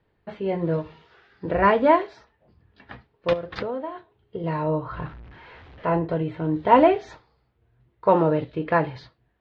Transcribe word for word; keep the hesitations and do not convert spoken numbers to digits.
haciendo rayas por toda la hoja, tanto horizontales como verticales.